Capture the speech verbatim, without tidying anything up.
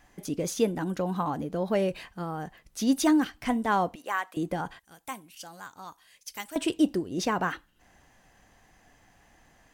几个县当中哈，你都会呃即将啊看到比亚迪的呃诞生了啊，赶快去一睹一下吧。